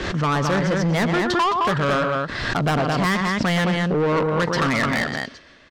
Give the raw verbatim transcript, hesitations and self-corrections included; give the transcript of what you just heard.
advisor has never talked to her about a tax plan or retirement.